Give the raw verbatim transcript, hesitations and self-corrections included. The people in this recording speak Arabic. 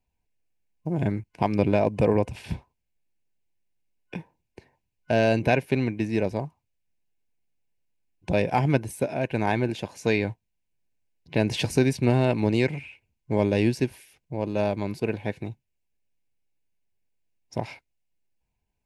تمام، الحمد لله قدر ولطف. آه، انت عارف فيلم الجزيرة صح؟ طيب احمد السقا كان عامل شخصية، كانت الشخصية دي اسمها منير ولا يوسف ولا منصور الحفني؟ صح.